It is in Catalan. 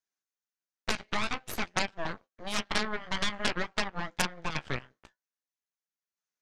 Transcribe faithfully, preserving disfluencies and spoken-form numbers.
Per poder observar-lo, n'hi ha prou amb donar una volta al voltant de la font.